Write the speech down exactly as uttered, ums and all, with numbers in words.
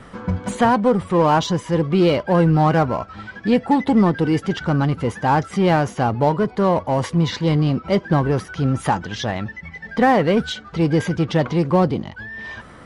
Sabor fruaša Srbije Oj Moravo je kulturno-turistička manifestacija sa bogato osmišljenim etnografskim sadržajem. Traje već trideset četiri godine.